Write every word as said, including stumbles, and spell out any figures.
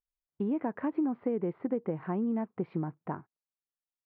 家が火事のせいですべて灰になってしまった。